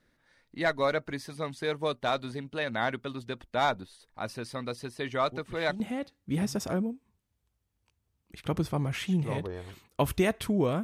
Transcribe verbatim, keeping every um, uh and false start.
e agora precisam ser votados em plenário pelos deputados. A sessão da C C J foi... A... Machine Head? Wie heißt das Album? Ich glaube, es war Machine Head. Glaube, ja. Auf der Tour